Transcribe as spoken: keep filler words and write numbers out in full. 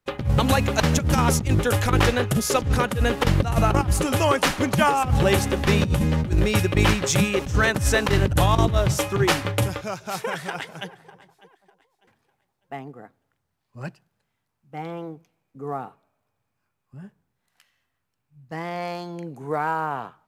I'm like a Chakas intercontinental, subcontinental, da da da. The loins of Punjab. Place to be with me, the B D G, it transcended all us three. Bhangra. What? Bhangra. What? Bhangra.